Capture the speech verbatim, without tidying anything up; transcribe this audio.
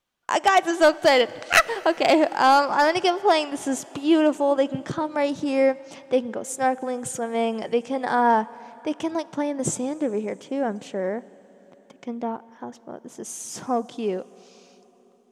Uh, guys, I'm so excited. Okay, um, I'm gonna get playing. This is beautiful. They can come right here. They can go snorkeling, swimming. They can, uh, they can like play in the sand over here too, I'm sure. They can dot houseboat. This is so cute.